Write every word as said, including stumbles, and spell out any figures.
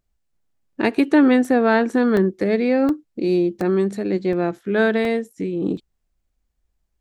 Aquí también se va al cementerio y también se le lleva flores y